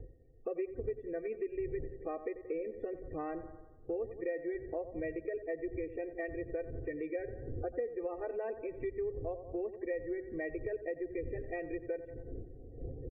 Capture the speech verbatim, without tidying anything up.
ਭਵਿੱਖ ਵਿੱਚ ਨਵੀਂ ਦਿੱਲੀ ਵਿੱਚ ਸਥਾਪਿਤ ਏਮਸ ਸੰਸਥਾਨ, post graduate of medical education and research Chandigarh ਅਤੇ Jawahar Lal institute of post graduate medical education and research